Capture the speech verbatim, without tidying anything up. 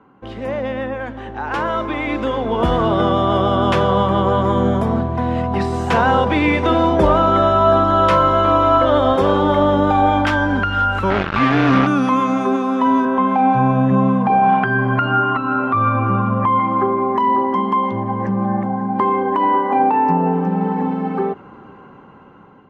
Care, I'll be the one. Yes, I'll be the one for you.